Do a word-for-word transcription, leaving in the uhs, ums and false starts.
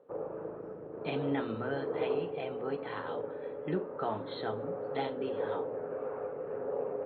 Em nằm mơ thấy em với Thảo lúc còn sống đang đi học.